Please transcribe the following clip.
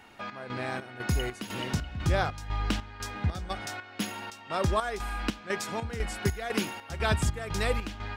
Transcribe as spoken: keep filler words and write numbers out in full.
My man on the case. Yeah. My, my, my wife makes homemade spaghetti. I got Scagnetti.